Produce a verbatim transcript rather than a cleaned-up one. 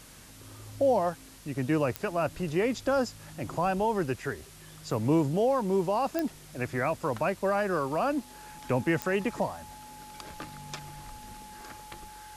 Or you can do like FitLab P G H does and climb over the tree. So move more, move often, and if you're out for a bike ride or a run, don't be afraid to climb.